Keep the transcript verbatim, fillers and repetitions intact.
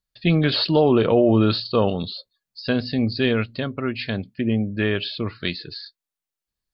Finger slowly over the stones, sensing their temperature and feeling their surfaces.